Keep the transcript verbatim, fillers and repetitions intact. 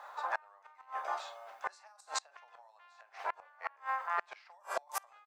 and the Roman Quios. This house in Central Moreland is centrally located. It's a short walk from the